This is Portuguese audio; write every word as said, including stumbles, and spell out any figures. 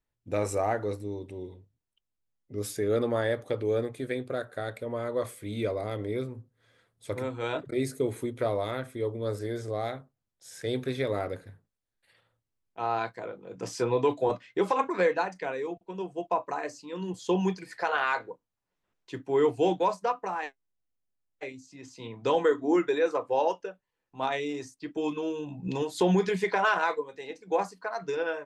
das águas do, do, do oceano, uma época do ano que vem pra cá, que é uma água fria lá mesmo. Só que toda Aham. vez que eu fui pra lá, fui algumas vezes lá, sempre gelada, cara. Ah, cara, você não dou conta. Eu falar pra verdade, cara, eu quando eu vou pra praia assim, eu não sou muito de ficar na água. Tipo, eu vou, eu gosto da praia em si, assim, dá um mergulho, beleza, volta, mas, tipo, não, não sou muito de ficar na água, mas tem gente que gosta de ficar nadando,